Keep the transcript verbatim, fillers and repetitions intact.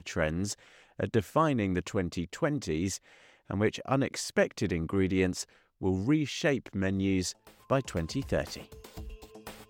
trends are defining the twenty twenties and which unexpected ingredients will reshape menus by twenty thirty.